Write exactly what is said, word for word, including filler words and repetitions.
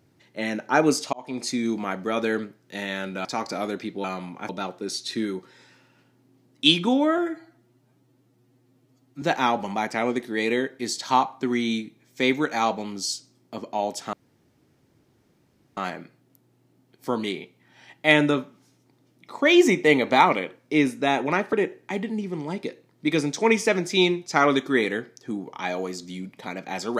And I was talking to my brother and uh, talked to other people um, about this too. Igor, the album by Tyler, the Creator, is top three favorite albums of all time for me. And the crazy thing about it is that when I heard it, I didn't even like it. Because in twenty seventeen, Tyler, the Creator, who I always viewed kind of as a